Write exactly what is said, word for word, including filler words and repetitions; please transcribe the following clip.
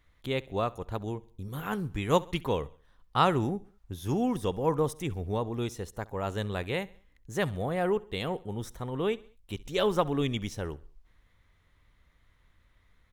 মালিকে কোৱা কথাবোৰ ইমান বিৰক্তিকৰ আৰু জোৰ-জবৰদস্তি হহুৱাবলৈ চেষ্টা কৰা যেন লাগে যে মই আৰু তেওঁৰ অনুষ্ঠানলৈ কেতিয়াও যাবলৈ নিবিচাৰোঁ।